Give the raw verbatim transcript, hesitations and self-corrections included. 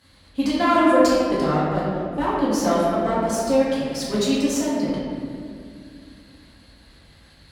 He did not overtake the dog, but found himself above a staircase which he descended.